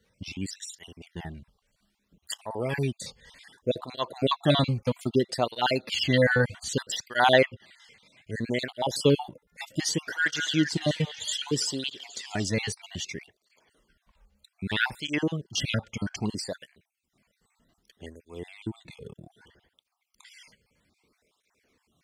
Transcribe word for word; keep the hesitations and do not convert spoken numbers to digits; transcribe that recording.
In Jesus' name, amen. All right. Welcome, welcome, welcome. Don't forget to like, share, subscribe. And then also, if this encourages you today, sow a seed into Isaiah's ministry. Matthew chapter twenty-seven. And away we go.